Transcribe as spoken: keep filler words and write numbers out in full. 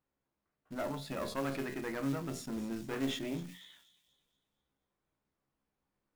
لا بص، هي أصالة كده كده جامدة، بس بالنسبة لي شيرين